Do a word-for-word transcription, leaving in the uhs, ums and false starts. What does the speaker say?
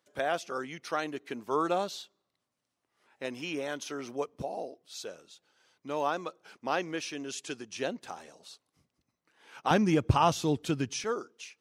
Pastor, are you trying to convert us? And he answers what Paul says. No, I'm, my mission is to the Gentiles. I'm the apostle to the church.